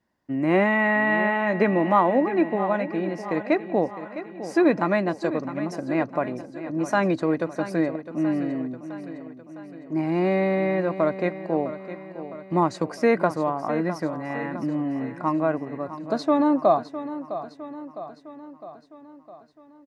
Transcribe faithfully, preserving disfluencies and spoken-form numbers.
ねえ、でも、ま、オーガニックオーガニックいいですけど、結構すぐダメになっちゃうこともありますよね、やっぱり。に、さんにち置いとくとすぐうん。ねえ、だから結構、まあ、食生活はあれですよね、うん、考えることがあって、私はなんか